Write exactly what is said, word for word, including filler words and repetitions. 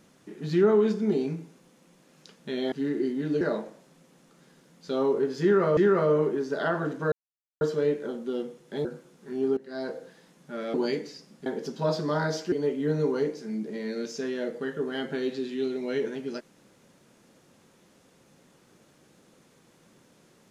Zero is the mean, and you're, you're the scale. So if zero, zero is the average birth weight of the anchor, and you look at uh, weights, and it's a plus or minus three, and you're in the weights, and, and let's say uh, Quaker Rampage is yearly weight, I think it's like